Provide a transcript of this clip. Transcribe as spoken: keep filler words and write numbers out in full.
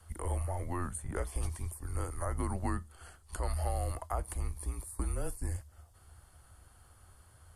Oh my word, see, I can't think for nothing. I go to work, come home, I can't think for nothing.